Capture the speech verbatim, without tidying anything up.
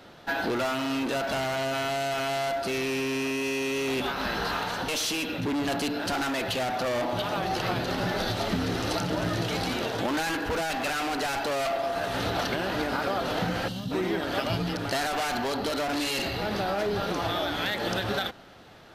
কুলং যতাতি এশিক পুণ্যতীর্থ নামে খ্যাত উনানপুরা গ্রামজাত থেরবাদ বৌদ্ধ ধর্মের